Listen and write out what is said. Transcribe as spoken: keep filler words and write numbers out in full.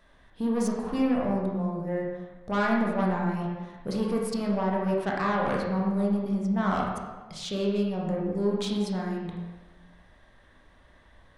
He was a queer old Mulgar, blind of one eye, but he could stand wide awake for hours, mumbling in his mouth a shaving of the blue cheese rind.